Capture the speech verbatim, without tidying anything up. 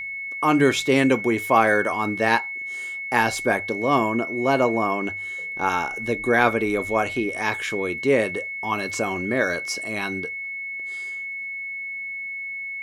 understandably fired on that aspect alone, let alone uh, the gravity of what he actually did on its own merits. And